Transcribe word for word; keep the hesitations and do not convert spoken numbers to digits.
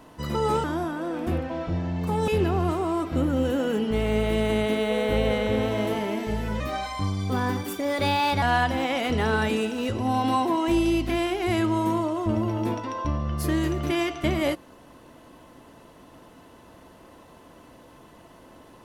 忘れられない思い出を捨てて